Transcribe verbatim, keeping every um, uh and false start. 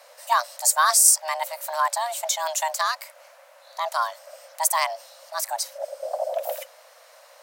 Ja, das war's im Endeffekt von heute. Ich wünsche dir noch einen schönen Tag. Dein Paul. Bis dahin. Mach's gut.